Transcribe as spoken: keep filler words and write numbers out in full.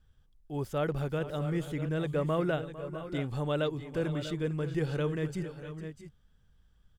ओसाड भागात आम्ही सिग्नल गमावला तेव्हा मला उत्तर मिशिगनमध्ये हरवण्याची